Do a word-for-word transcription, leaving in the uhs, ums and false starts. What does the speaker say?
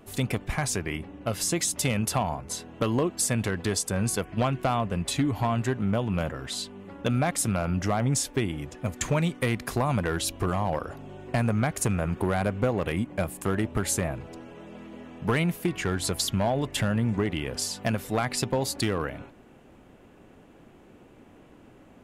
lifting capacity of sixteen tons, but load center distance of one thousand two hundred millimeters, the maximum driving speed of twenty-eight kilometers per hour, and the maximum gradability of thirty percent. Brain features of small turning radius and a flexible steering.